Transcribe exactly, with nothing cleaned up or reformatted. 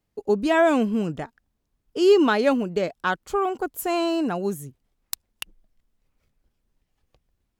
obiara nhuu da. Iyi ma yehu dɛ atoro nkotsee na wodzi.